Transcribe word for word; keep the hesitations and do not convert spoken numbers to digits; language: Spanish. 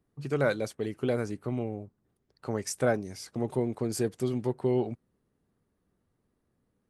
un poquito la- las películas así como, como extrañas, como con conceptos un poco...